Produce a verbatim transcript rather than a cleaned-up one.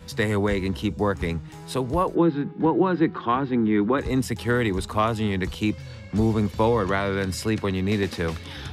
stay awake and keep working. So what was it, what was it causing you? What insecurity was causing you to keep moving forward rather than sleep when you needed to?